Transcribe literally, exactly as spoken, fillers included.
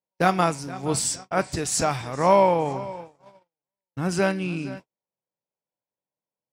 دم از وسعت صحرا نزنید.